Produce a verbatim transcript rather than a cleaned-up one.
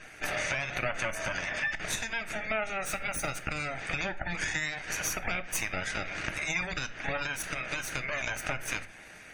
pentru această lege. Cine fumează să găsească locul și să se mai abțină așa. E urât, mai ales când vezi femeile stație